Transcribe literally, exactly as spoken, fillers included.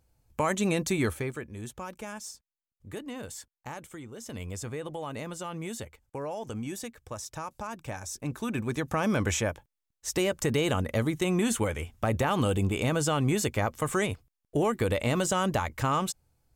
Barging into your favorite news podcasts? Good news. Ad-free listening is available on Amazon Music for all the music plus top podcasts included with your Prime membership. Stay up to date on everything newsworthy by downloading the Amazon Music app for free or go to amazon dot com